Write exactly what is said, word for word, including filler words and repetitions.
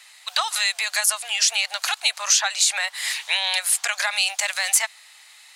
budowy biogazowni już niejednokrotnie poruszaliśmy w programie Interwencja.